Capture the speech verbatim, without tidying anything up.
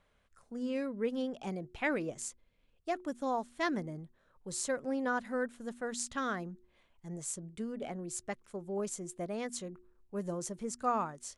clear, ringing, and imperious, yet withal feminine, was certainly not heard for the first time, and the subdued and respectful voices that answered were those of his guards.